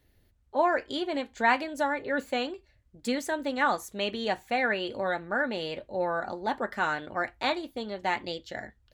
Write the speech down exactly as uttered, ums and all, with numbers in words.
Or even if dragons aren't your thing, do something else, maybe a fairy or a mermaid or a leprechaun or anything of that nature.